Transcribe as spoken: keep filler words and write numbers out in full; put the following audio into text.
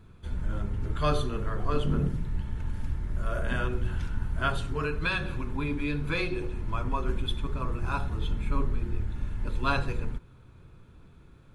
and the cousin and her husband, uh, and asked what it meant. Would we be invaded? My mother just took out an atlas and showed me the Atlantic.